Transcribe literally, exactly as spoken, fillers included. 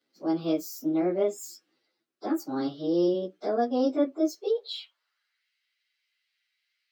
when he's nervous. That's why he delegated the speech.